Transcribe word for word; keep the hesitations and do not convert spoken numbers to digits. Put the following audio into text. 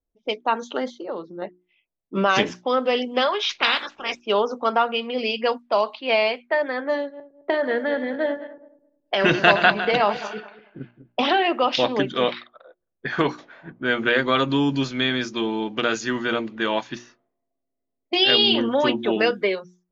sempre está no silencioso, né? Mas Sim. quando ele não está no silencioso, quando alguém me liga, o toque é tanana, tanana, é o toque de The Office. Ah, eu gosto Toque muito. de- Eu lembrei agora do- dos memes do Brasil virando The Office. É Sim, muito muito, meu bom. Deus.